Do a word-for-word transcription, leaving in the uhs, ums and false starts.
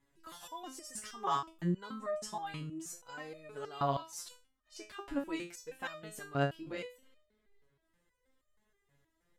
because this has come up a number of times over the last actually, couple of weeks with families I'm working with,